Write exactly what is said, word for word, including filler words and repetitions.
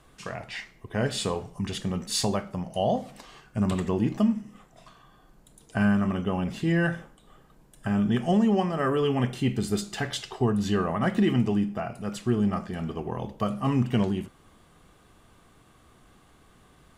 scratch. Okay, so I'm just going to select them all and I'm going to delete them. And I'm going to go in here. And the only one that I really want to keep is this text chord zero. And I could even delete that. That's really not the end of the world, but I'm going to leave.